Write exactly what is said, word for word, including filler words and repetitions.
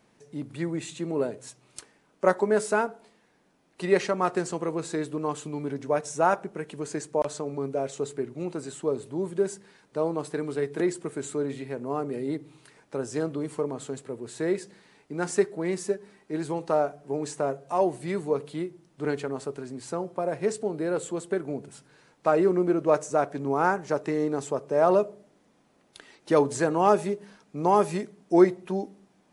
e bioestimulantes. Para começar, queria chamar a atenção para vocês do nosso número de WhatsApp, para que vocês possam mandar suas perguntas e suas dúvidas. Então, nós teremos aí três professores de renome aí, trazendo informações para vocês. E, na sequência, eles vão, tá, vão estar ao vivo aqui, durante a nossa transmissão, para responder as suas perguntas. Está aí o número do WhatsApp no ar, já tem aí na sua tela, que é o dezenove, nove oito